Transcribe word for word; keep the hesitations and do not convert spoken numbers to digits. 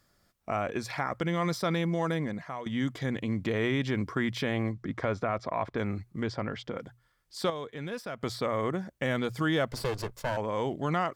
uh, is happening on a Sunday morning and how you can engage in preaching, because that's often misunderstood. So in this episode and the three episodes that follow, we're not